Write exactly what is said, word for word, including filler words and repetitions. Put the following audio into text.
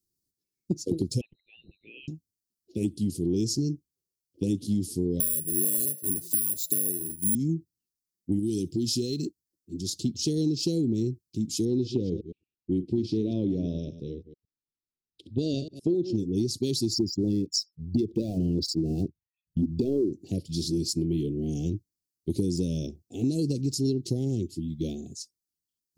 So thank you for listening. Thank you for uh, the love and the five-star review. We really appreciate it. And just keep sharing the show, man. Keep sharing the show. We appreciate all y'all out there. But fortunately, especially since Lance dipped out on us tonight, you don't have to just listen to me and Ryan, because uh, I know that gets a little trying for you guys.